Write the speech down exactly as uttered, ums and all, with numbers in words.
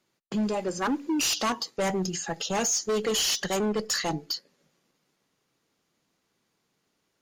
In der gesamten Stadt werden die Verkehrswege streng getrennt.